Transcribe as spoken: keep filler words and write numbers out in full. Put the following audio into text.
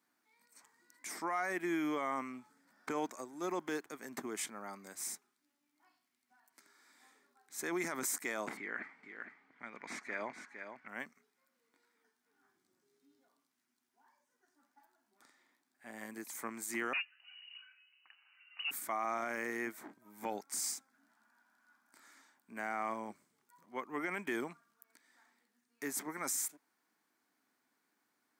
try to um, build a little bit of intuition around this. Say we have a scale here, here, my little scale, scale, all right? And it's from zero to five volts. Now, what we're going to do is we're going to